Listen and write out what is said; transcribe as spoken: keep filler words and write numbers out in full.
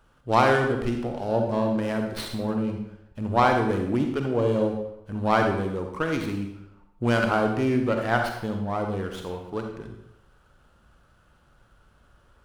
Why are the people all gone mad this morning, and why do they weep and wail, and why do they go crazy, when I do but ask them why they are so afflicted?